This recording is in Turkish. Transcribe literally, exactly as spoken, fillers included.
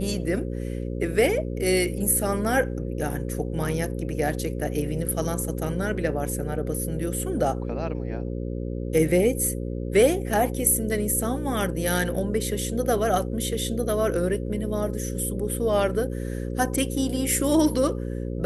iyiydim ve e, insanlar yani çok manyak gibi gerçekten evini falan satanlar bile var, sen arabasını diyorsun da. O kadar mı ya? Evet ve her kesimden insan vardı yani on beş yaşında da var, altmış yaşında da var, öğretmeni vardı, şusu busu vardı. Ha tek iyiliği şu oldu.